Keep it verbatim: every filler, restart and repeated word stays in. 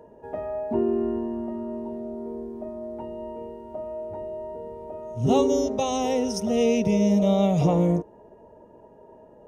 Lullabies laid in our hearts.